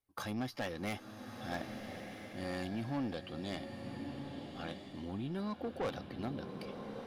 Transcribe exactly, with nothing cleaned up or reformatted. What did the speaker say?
買いましたよね。はい。えー、日本だとね、あれ、森永ココアだっけなんだっけ